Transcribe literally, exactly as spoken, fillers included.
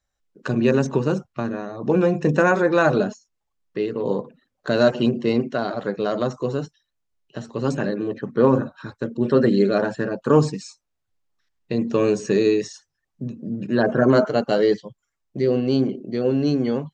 cambiar las cosas para, bueno, intentar arreglarlas, pero cada que intenta arreglar las cosas, las cosas salen mucho peor, hasta el punto de llegar a ser atroces. Entonces, la trama trata de eso, de un niño, de un niño